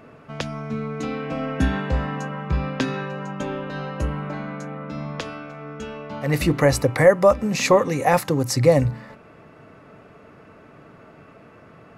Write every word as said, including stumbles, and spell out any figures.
And if you press the pair button shortly afterwards again,